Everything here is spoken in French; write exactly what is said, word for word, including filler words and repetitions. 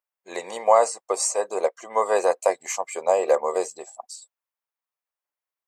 Les Nîmoises possèdent la plus mauvaise attaque du championnat et la mauvaise défense.